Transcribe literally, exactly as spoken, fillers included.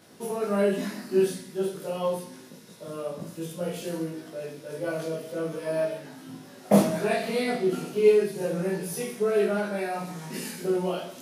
Fundraising, just, just because, uh, just to make sure we, they, they got enough to cover that. And, uh, that camp is for kids that are in the sixth grade right now, through what?